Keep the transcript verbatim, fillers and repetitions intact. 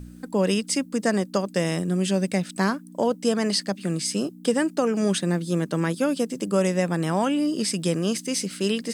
Ένα κορίτσι που ήταν τότε νομίζω δεκαεπτά, ότι έμενε σε κάποιο νησί και δεν τολμούσε να βγει με το μαγιό γιατί την κοροϊδεύανε όλοι, οι συγγενείς της, οι φίλοι της